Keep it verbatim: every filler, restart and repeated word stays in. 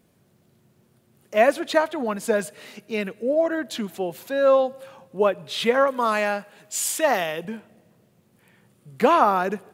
Ezra chapter one, it says, in order to fulfill what Jeremiah said, God